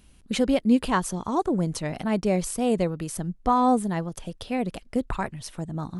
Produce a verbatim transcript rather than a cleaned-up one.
We shall be at Newcastle all the winter, and I dare say there will be some balls, and I will take care to get good partners for them all.